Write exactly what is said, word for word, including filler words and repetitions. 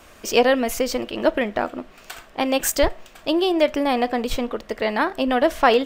Error message எனக்கு இங்கே print ஆகணும். அண்ட் நெக்ஸ்ட்டு இங்கே இந்த இடத்துல நான் என்ன கண்டிஷன் கொடுத்துக்கிறேன்னா என்னோட ஃபைல்